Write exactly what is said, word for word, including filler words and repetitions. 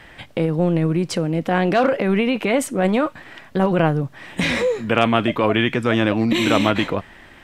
egun euritxo honetan. Gaur euririk ez, baino lau gradu. Dramatikoa, euririk ez baina egun dramatikoa.